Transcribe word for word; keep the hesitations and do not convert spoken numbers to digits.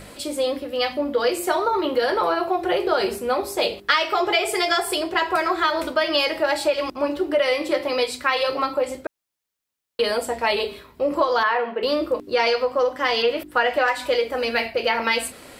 kitzinho que vinha com dois, se eu não me engano, ou eu comprei dois, não sei. Aí comprei esse negocinho pra pôr no ralo do banheiro, que eu achei ele muito grande, eu tenho medo de cair alguma coisa e criança, cair um colar, um brinco, e aí eu vou colocar ele, fora que eu acho que ele também vai pegar mais